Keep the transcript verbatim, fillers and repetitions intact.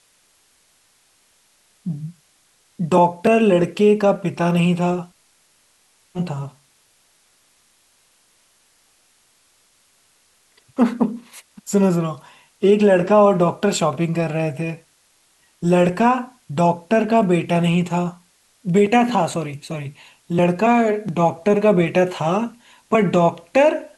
Doctor लड़के का पिता नहीं था। था। सुनो सुनो। एक लड़का और डॉक्टर शॉपिंग कर रहे थे। लड़का डॉक्टर का बेटा नहीं था। बेटा था, सॉरी सॉरी। लड़का डॉक्टर का बेटा था, पर डॉक्टर